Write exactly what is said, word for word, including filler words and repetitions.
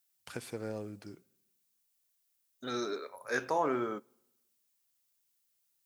préféré à eux deux? Le- étant le,